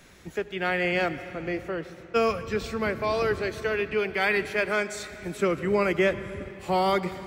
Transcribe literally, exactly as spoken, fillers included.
fifty-nine a m on May first. So just for my followers, I started doing guided shed hunts. And so if you want to get hog